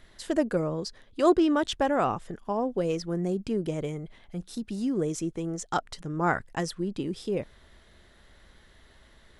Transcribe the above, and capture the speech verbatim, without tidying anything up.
As for the girls, you'll be much better off in all ways when they do get in, and keep you lazy things up to the mark, as we do here.